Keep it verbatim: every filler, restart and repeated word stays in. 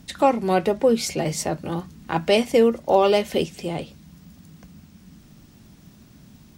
gormod o bwyslais arno a beth yw'r ôl-effeithiau.